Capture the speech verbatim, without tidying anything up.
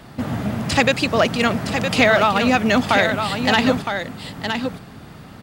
type of people, like you don't type of care at all. You have no heart, and I hope heart, and I hope.